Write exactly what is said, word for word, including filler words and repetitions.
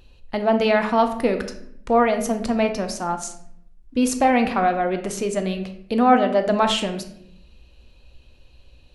And when they are half cooked, pour in some tomato sauce. Be sparing, however, with the seasoning, in order that the mushrooms